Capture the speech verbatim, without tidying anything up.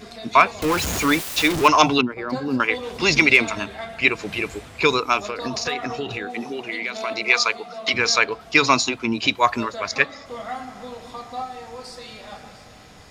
Five, four, three, two, one. I'm balloon right here. I'm balloon right here. Please give me damage on him. Beautiful, beautiful. Kill the uh, and stay and hold here and hold here. You guys find D P S cycle. D P S cycle. Heals on Snoop and you keep walking northwest. Okay.